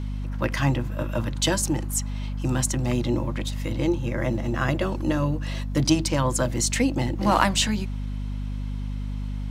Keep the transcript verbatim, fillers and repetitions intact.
what kind of, of, of adjustments he must have made in order to fit in here. And, and I don't know the details of his treatment. Well, I'm sure you